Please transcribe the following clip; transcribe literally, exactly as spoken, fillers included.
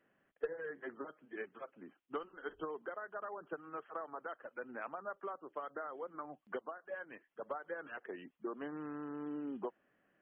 Eh, exactly, exactly. Don to gara-gara wancan nasara ma da kaɗan ne, amma na Plateau fa da wannan gaba ɗaya ne, gaba ɗaya ne aka yi domin